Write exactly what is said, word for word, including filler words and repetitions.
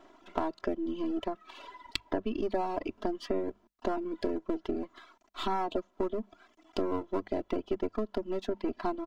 बात करनी है ईरा। तभी ईरा एकदम से दान होते हुए बोलती है, हाँ आरव बोलो। तो वो कहते हैं कि देखो तुमने जो देखा ना